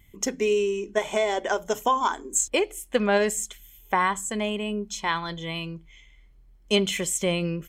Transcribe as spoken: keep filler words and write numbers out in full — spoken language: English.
to be the head of the Fawns. It's the most fascinating, challenging, interesting,